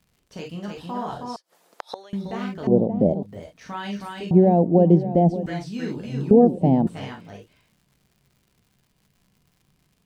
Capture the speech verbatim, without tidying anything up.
taking a pause, pulling back a little bit, trying to figure out what is best for you and your family.